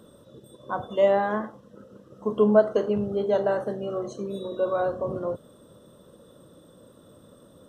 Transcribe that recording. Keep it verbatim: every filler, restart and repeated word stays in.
आपल्या कुटुंबात कधी म्हणजे ज्याला असं निरोशी मुलं बाळ कोण नव्हतं